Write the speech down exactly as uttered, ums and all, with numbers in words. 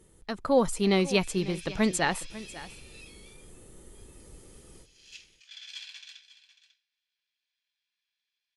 Of course he knows Yetive is the princess.